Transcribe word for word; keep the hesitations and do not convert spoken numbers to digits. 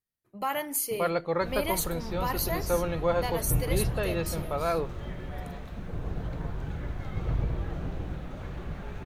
Varen ser Para la correcta comprensión se utilizaba un lenguaje costumbrista y desenfadado.